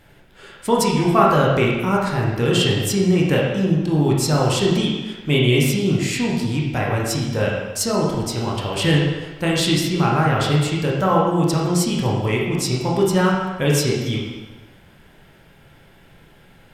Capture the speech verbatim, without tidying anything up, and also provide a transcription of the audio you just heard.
风景如画的北阿坎德省境内的印度教圣地，每年吸引数以百万计的教徒前往朝圣。但是喜马拉雅山区的道路交通系统维护情况不佳，而且以